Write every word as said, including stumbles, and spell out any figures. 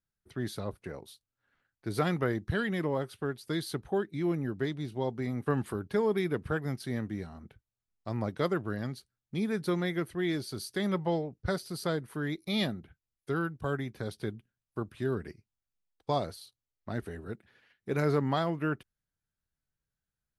three soft gels. Designed by perinatal experts, they support you and your baby's well-being from fertility to pregnancy and beyond. Unlike other brands, Needed's omega three is sustainable, pesticide-free, and third-party tested for purity. Plus, my favorite, it has a milder